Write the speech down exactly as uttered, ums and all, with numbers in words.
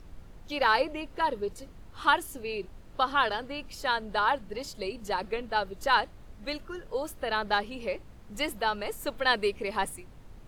ਕਿਰਾਏ ਦੇ ਘਰ ਵਿੱਚ ਹਰ ਸਵੇਰ ਪਹਾੜਾਂ ਦੇ ਇੱਕ ਸ਼ਾਨਦਾਰ ਦ੍ਰਿਸ਼ ਲਈ ਜਾਗਣ ਦਾ ਵਿਚਾਰ ਬਿਲਕੁਲ ਉਸ ਤਰ੍ਹਾਂ ਦਾ ਹੀ ਹੈ ਜਿਸ ਦਾ ਮੈਂ ਸੁਪਨਾ ਦੇਖ ਰਿਹਾ ਸੀ।